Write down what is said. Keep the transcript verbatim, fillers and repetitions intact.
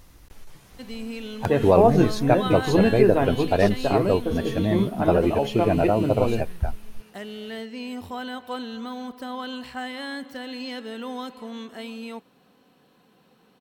Actualment és cap del Servei de Transferència del Coneixement a la Direcció General de Recerca.